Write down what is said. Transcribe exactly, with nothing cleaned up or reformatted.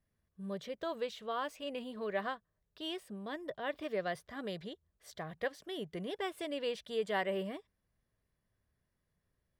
मुझे तो विश्वास ही नहीं हो रहा कि इस मंद अर्थव्यवस्था में भी स्टार्टअप्स में इतने पैसे निवेश किए जा रहे हैं।